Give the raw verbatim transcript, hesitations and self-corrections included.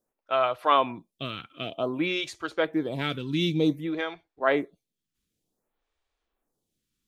uh, from uh, a, a league's perspective and how the league may view him, right?